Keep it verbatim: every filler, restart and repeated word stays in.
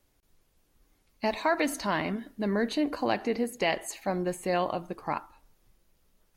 At harvest time, the merchant collected his debts from the sale of the crop.